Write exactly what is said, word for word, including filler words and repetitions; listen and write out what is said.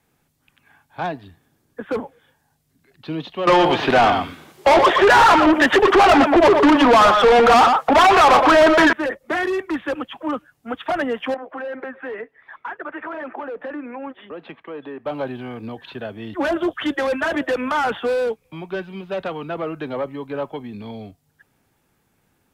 Haji. Eso. Kino kitwala obusiramu. Obusiramu tekibutwala mukubo dungi lwansonga kubanga abakulembeze berimbise mu kikulu mu kifaananyi ekyobukulembeze ate batekawo enkola etali nnungi. Lwaki kitwalidde ebbanga lino n'okukiraba ekyo? Wenzukidde we nabidde mu maaso. Omugenzi Muzaata bonna baludde nga babyogerako bino.